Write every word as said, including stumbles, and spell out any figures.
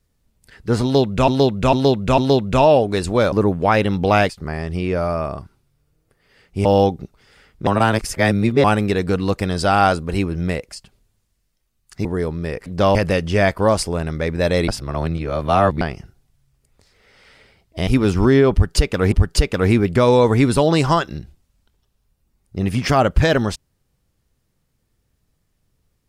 There's a little dog, little dog, little dog, little dog as well. Little white and black, man. He, uh, he, dog, I didn't get a good look in his eyes, but he was mixed. He real mixed. Dog had that Jack Russell in him, baby. That Eddie in you of our man. And he was real particular. He particular. He would go over. He was only hunting. And if you try to pet him or